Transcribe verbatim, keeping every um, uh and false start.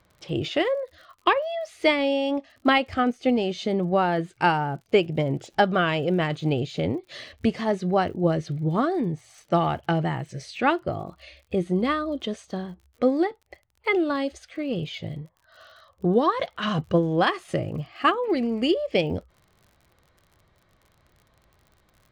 consternation? Are you saying my consternation was a figment of my imagination because what was once thought of as a struggle is now just a blip in life's creation? What a blessing! How relieving!